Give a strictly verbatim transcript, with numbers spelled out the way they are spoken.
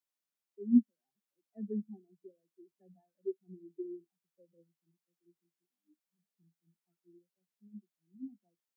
thing for us. Like, every time I feel like we said that, every time we do an episode, there's some second something that comes from talking with us in the beginning of like,